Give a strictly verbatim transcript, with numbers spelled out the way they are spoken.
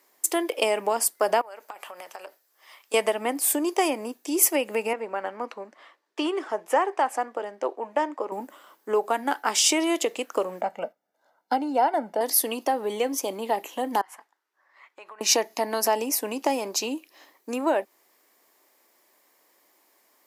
Assistant air boss पदावर पाठवण्यात आलं. या दरम्यान सुनीता यांनी तीस वेगवेगळ्या विमानांमधून तीन हजार तासांपर्यंत उड्डाण करून लोकांना आश्चर्यचकित करून टाकलं. आणि यानंतर सुनीता विल्यम्स यांनी गाठलं नासा. एकोणीसशे अठ्ठ्याण्णव साली सुनीता यांची निवड